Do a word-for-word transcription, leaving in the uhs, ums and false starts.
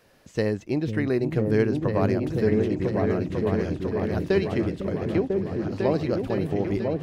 says industry-leading converters providing up to thirty-two bit. Now, thirty-two bit's overkill. As long as you got twenty-four bit.